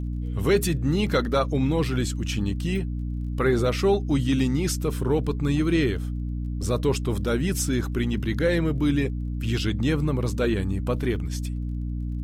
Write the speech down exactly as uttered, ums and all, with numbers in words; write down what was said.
В эти дни, когда умножились ученики, произошел у эллинистов ропот на евреев за то, что вдовицы их пренебрегаемы были в ежедневном раздаянии потребностей.